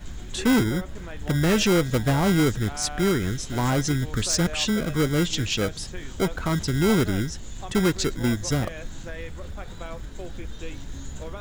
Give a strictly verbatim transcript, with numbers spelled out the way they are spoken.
Two, the measure of the value of an experience lies in the perception of relationships or continuities to which it leads up.